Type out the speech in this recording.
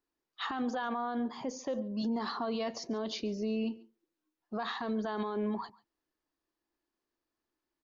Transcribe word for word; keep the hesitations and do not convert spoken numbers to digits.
همزمان حس بی نهایت ناچیزی و همزمان محبت